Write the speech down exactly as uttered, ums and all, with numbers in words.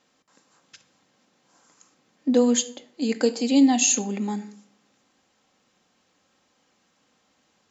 дождь екатерина шульман